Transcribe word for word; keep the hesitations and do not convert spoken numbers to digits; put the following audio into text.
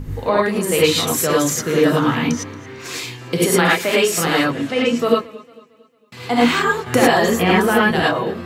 organizational skills to clear the mind. It's in my face when I open Facebook. And how does Amazon know